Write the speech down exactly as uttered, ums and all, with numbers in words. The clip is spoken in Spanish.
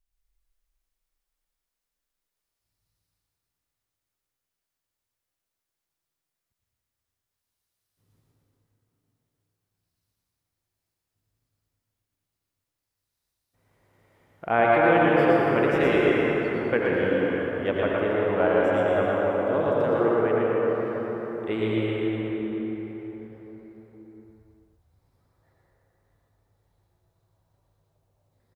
Ay, qué bueno, eso me parece súper lindo. Y aparte de un lugar así tan bonito, está muy bueno. Y